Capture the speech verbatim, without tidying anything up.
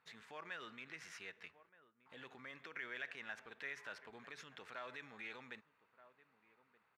Informe dos mil diecisiete. El documento revela que en las protestas por un presunto fraude murieron